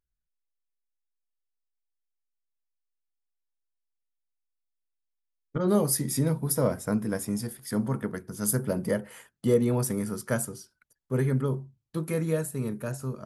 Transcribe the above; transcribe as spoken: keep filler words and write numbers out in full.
No, no, sí, sí nos gusta bastante la ciencia ficción porque pues, nos hace plantear qué haríamos en esos casos. Por ejemplo, ¿tú qué harías en el caso?